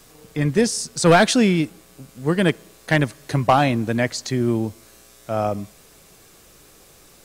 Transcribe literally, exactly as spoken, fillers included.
in this, so actually, we're going to kind of combine the next two um,